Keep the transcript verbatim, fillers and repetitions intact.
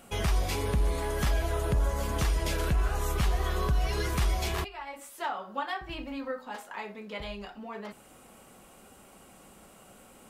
Hey guys, so one of the video requests I've been getting more than